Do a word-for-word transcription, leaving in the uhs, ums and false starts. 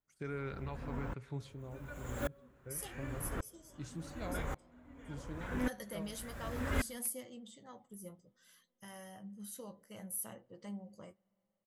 por ser analfabeta funcional, é? Sim, sim, sim, sim. E social. Até mesmo aquela inteligência emocional, por exemplo, uma pessoa que é necessário, eu tenho um colega